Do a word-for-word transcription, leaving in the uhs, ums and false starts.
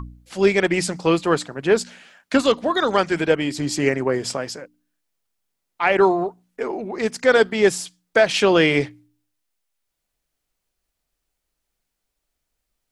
hopefully going to be some closed-door scrimmages. Because, look, we're going to run through the W C C any way you slice it. I'd, it's going to be especially